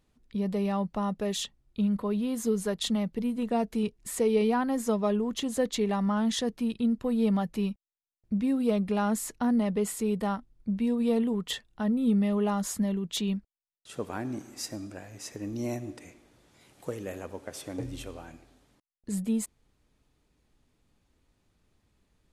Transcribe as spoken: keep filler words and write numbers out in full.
je dejal papež. In ko Jezus začne pridigati, se je Janezova luč začela manjšati in pojemati. Bil je glas, a ne beseda. Bil je luč, a ni imel lastne luči. Giovanni sembra essere niente. Quella è la vocazione di Giovanni. Zdi